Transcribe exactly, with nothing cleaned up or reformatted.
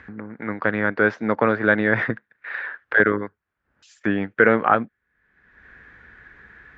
Nu- nunca he ido, entonces no conocí la nieve, pero sí, pero ah,